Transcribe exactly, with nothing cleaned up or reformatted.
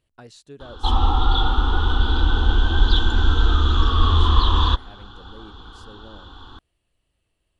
I stood outside having delayed me so long.